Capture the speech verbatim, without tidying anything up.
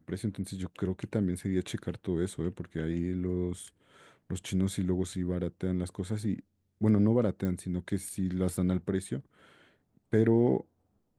precio. Entonces yo creo que también sería checar todo eso, ¿eh? Porque ahí los, los chinos sí luego sí baratean las cosas y, bueno, no baratean, sino que sí las dan al precio, pero